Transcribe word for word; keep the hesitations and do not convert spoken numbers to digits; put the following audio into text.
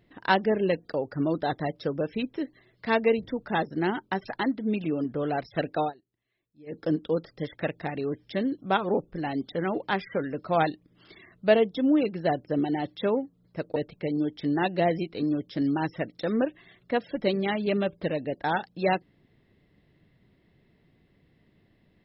አገር ለቀው ከመውጣታቸው በፊት ከሀገሪቱ ካዝና አስራ አንድ ሚሊዮን ዶላር ሰርቀዋል። የቅንጦት ተሽከርካሪዎችን በአውሮፕላን ጭነው አሾልከዋል። በረጅሙ የግዛት ዘመናቸው ፖለቲከኞችና ጋዜጠኞችን ማሰር ጭምር ከፍተኛ የመብት ረገጣ ያ